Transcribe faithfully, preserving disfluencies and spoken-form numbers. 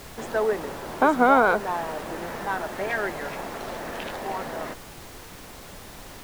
So in it. Uh huh. It's not a barrier.